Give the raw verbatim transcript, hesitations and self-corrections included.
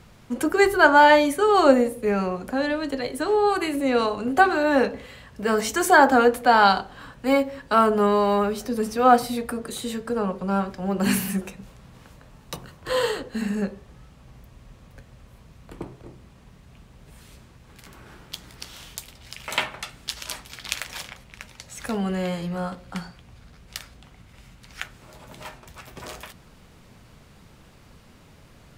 特別な場合、そうですよ。食べる分じゃない。そうですよ。多分、一皿食べてた、ね、あのー、人たちは主食、主食なのかなと思ったんですけど。しかもね、今、あ、